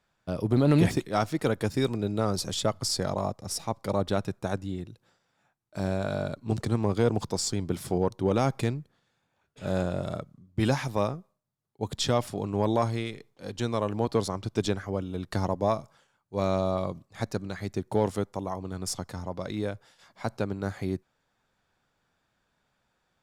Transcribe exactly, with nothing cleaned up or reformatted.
وبما انه منت... على فكره كثير من الناس عشاق السيارات اصحاب كراجات التعديل ممكن هم غير مختصين بالفورد، ولكن بلحظه وقت شافوا انه والله جنرال موتورز عم تتجه نحو الكهرباء، وحتى من ناحيه الكورفت طلعوا منها نسخه كهربائيه، حتى من ناحيه